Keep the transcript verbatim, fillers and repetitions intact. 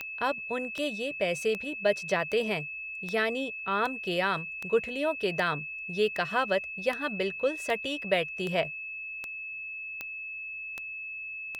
अब उनके ये पैसे भी बच जाते हैं, यानी आम के आम, गुठलियों के दाम, ये कहावत यहाँ बिल्कुल सटीक बैठती है।